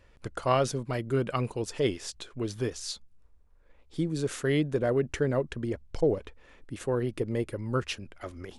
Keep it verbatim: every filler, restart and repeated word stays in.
The cause of my good uncle's haste was this. He was afraid that I would turn out to be a poet before he could make a merchant of me.